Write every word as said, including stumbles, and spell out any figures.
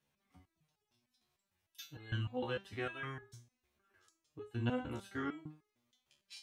and then hold it together with the nut and the screw.